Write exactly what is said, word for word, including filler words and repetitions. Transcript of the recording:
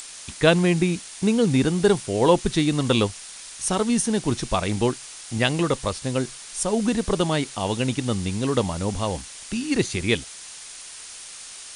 വിൽക്കാൻ വേണ്ടി നിങ്ങൾ നിരന്തരം ഫോളോ അപ്പ് ചെയ്യുന്നുണ്ടല്ലോ. സർവീസിനെക്കുറിച്ച് പറയുമ്പോൾ ഞങ്ങളുടെ പ്രശ്നങ്ങൾ സൗകര്യപ്രദമായി അവഗണിക്കുന്ന നിങ്ങളുടെ മനോഭാവം തീരെ ശരിയല്ല.